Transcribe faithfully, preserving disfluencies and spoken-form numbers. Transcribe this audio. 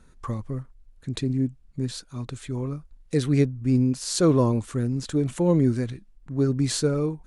proper, continued Miss Altifiorla, as we had been so long friends, to inform you that it will be so,